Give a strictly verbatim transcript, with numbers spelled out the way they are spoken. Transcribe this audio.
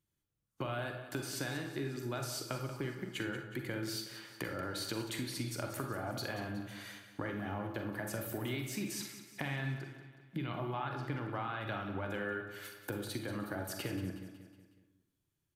But the Senate is less of a clear picture because there are still two seats up for grabs, and right now Democrats have forty-eight seats. And, you know, a lot is going to ride on whether those two Democrats can